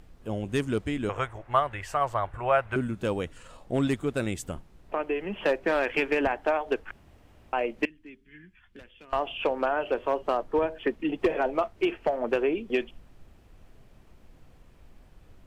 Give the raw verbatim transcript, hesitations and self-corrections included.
ont développé le regroupement des sans-emploi de l'Outaouais. On l'écoute à l'instant. La pandémie, ça a été un révélateur de dès le début. L'assurance chômage, l'assurance emploi s'est littéralement effondrée. Il y a du